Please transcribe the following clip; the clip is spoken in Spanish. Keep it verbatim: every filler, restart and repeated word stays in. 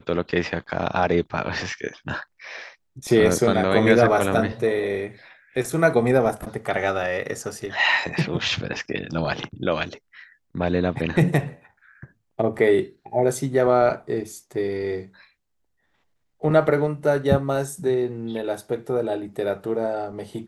todo lo que dice acá, arepa, es que no. Sí, Cuando, es una cuando vengas comida a Colombia, bastante, es una comida bastante cargada, eh, eso sí. uff, pero es que no vale, lo vale, vale la pena. Ok, ahora sí ya va, este, una pregunta ya más de, en el aspecto de la literatura mexicana.